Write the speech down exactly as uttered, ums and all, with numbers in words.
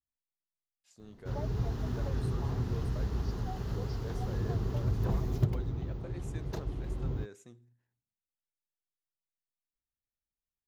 Sim, cara. E as pessoas vão gostar disso. Nessa época, acho que ela não pode nem aparecer numa festa dessa, hein?